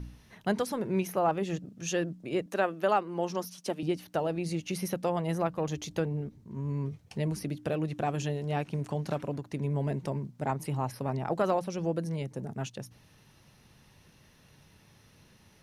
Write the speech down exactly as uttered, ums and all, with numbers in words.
Len to som myslela, vieš, že je teda veľa možností ťa vidieť v televízii, či si sa toho nezlakol, že či to mm, nemusí byť pre ľudí práve že nejakým kontraproduktívnym momentom v rámci hlasovania. A ukázalo sa, že vôbec nie je teda, našťastie.